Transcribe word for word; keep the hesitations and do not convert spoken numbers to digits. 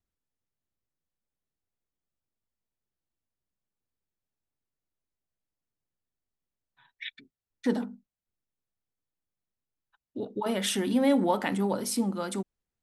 是的，我我也是，因为我感觉我的性格就